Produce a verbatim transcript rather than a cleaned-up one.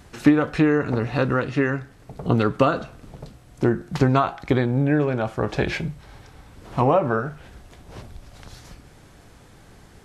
feet up here and their head right here on their butt, they're, they're not getting nearly enough rotation. However,